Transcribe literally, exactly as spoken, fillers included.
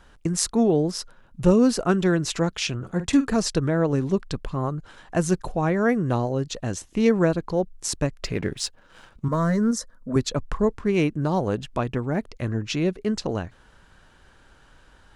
In schools, those under instruction are too customarily looked upon as acquiring knowledge as theoretical spectators, minds which appropriate knowledge by direct energy of intellect.